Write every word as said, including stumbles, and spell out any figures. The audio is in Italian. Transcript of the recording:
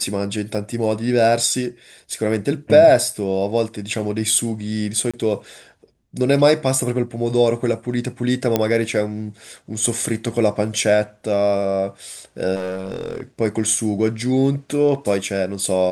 si mangia in tanti modi diversi, sicuramente il Mm. pesto, a volte diciamo dei sughi, di solito non è mai pasta proprio al pomodoro, quella pulita pulita, ma magari c'è un, un soffritto con la pancetta, eh, poi col sugo aggiunto, poi c'è, non so,